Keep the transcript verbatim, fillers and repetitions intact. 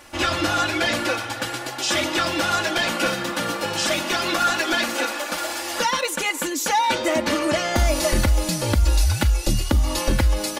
Baby's kissing, shake that booty.